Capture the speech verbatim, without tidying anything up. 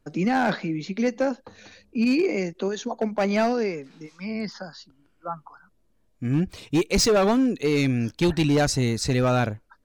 patinaje y bicicletas, y eh, todo eso acompañado de, de mesas y bancos, ¿no? Mm. ¿Y ese vagón eh, qué utilidad se, se le va a dar?